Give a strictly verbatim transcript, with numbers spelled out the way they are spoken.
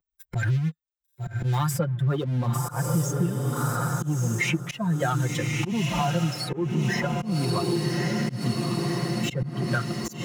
परं मासद्वयं महाकार्यस्य एवं शिक्षायाः च गुरुभारं सोढुं शक्नोमि वा इति शङ्कितः अस्मि।